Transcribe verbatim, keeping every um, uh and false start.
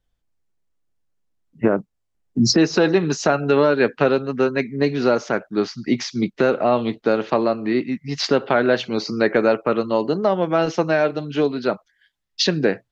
Ya bir şey söyleyeyim mi? Sen de var ya paranı da ne, ne güzel saklıyorsun. X miktar, A miktar falan diye. Hiç de paylaşmıyorsun ne kadar paran olduğunu ama ben sana yardımcı olacağım. Şimdi